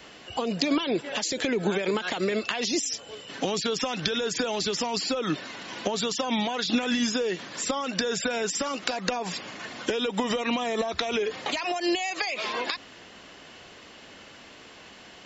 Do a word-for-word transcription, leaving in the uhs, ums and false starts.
On demande à ce que le gouvernement quand même agisse. On se sent délaissé, on se sent seul, on se sent marginalisé, sans décès, sans cadavre. Et le gouvernement est là calé. Il y a mon neveu.